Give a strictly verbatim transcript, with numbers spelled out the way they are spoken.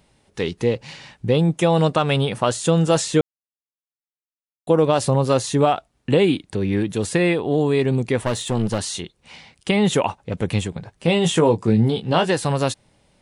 ていて、勉強のためにファッション雑誌を、ところがその雑誌はレイという女性 オーエル 向けファッション雑誌。ケンショウ、あ、やっぱりケンショウくんだ。ケンショウくんになぜその雑誌